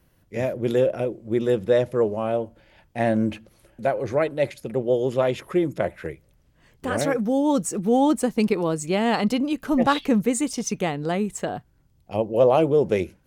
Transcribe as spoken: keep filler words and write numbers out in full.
Yeah, we li- uh, we lived there for a while, and that was right next to the Walls ice cream factory. That's right, right Wards, Wards, I think it was, yeah. And didn't you come yes. back and visit it again later? Uh, well, I will be.